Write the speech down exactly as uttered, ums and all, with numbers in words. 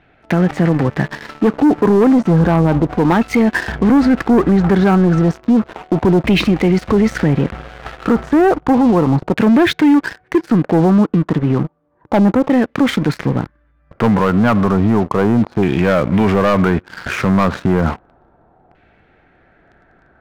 стала ця робота? Яку роль зіграла дипломатія в розвитку міждержавних зв'язків у політичній та військовій сфері? Про це поговоримо з Петром Бештою в підсумковому інтерв'ю. Пане Петре, прошу до слова. Доброго дня, дорогі українці. Я дуже радий, що в нас є